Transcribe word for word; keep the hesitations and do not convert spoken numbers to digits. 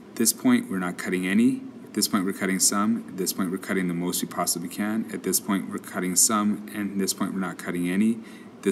At this point, we're not cutting any. At this point, we're cutting some. At this point, we're cutting the most we possibly can. At this point, we're cutting some. And at this point, we're not cutting any.